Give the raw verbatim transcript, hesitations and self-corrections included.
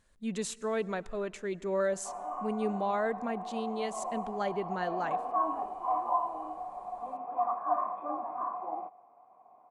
You destroyed my poetry, Doris, when you marred my genius and blighted my life.